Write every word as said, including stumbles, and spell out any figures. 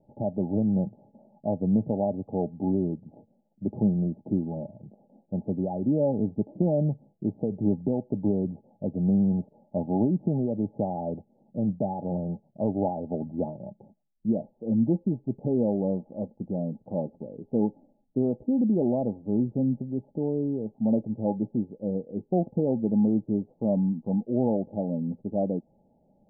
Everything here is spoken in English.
have the remnants of a mythological bridge between these two lands. And so the idea is that Finn is said to have built the bridge as a means of reaching the other side and battling a rival giant. Yes, and this is the tale of, of the Giant's Causeway. So there appear to be a lot of versions of this story. From what I can tell, this is a, a folk tale that emerges from, from oral tellings without a